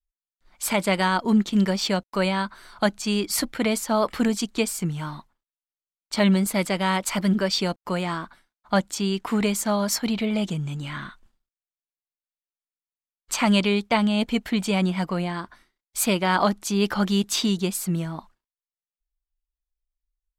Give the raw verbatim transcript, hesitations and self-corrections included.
사자가 움킨 것이 없고야 어찌 수풀에서 부르짖겠으며 젊은 사자가 잡은 것이 없고야 어찌 굴에서 소리를 내겠느냐. 창해를 땅에 베풀지 아니하고야 새가 어찌 거기 치이겠으며